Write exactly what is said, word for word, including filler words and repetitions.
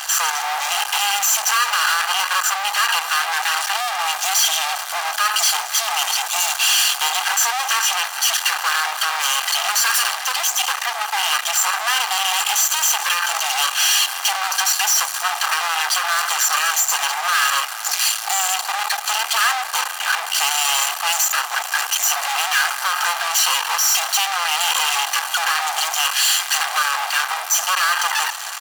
Sejarah reproductivitate parlamentarului desse unități centimetri de proximitate circa quaranta metri. La sua caratteristica primaria di formare delle stesse praterie, che molto spesso appunto vengono chiamate foreste del mare. E come tutte le piante, anche questa, anche se vive in acqua, produce ossigeno e cattura anidride carbonio, considerato che